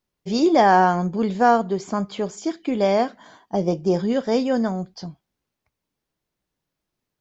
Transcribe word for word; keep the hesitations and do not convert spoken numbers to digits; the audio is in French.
La ville a un boulevard de ceinture circulaire avec des rues rayonnantes.